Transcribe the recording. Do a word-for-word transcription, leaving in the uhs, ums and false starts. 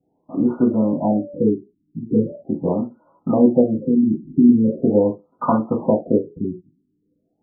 estrogen and progesterone, made them similar to contraceptive pills.